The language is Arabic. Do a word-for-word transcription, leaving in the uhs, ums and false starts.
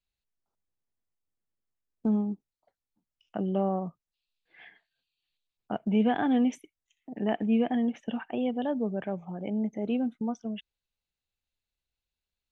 إمم. الله! أ دي بقى أنا نفسي لأ، دي بقى أنا نفسي أروح أي بلد وأجرّبها، لإن تقريبًا في مصر مش